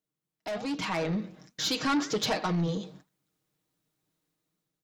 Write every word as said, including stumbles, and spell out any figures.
Every time she comes to check on me.